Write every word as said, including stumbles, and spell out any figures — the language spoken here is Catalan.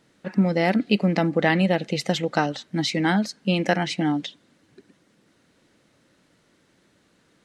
Art modern i contemporani d'artistes locals, nacionals i internacionals.